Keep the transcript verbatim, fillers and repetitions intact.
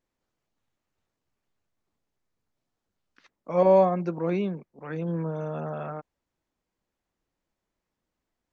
اه، عند ابراهيم ابراهيم آه،